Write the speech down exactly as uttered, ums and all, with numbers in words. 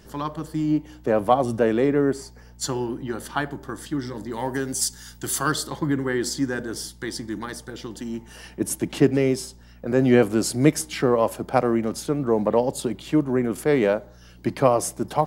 Encephalopathy, there are vasodilators, so you have hypoperfusion of the organs. The first organ where you see that is basically my specialty. It's the kidneys. And then you have this mixture of hepatorenal syndrome, but also acute renal failure, because the toxin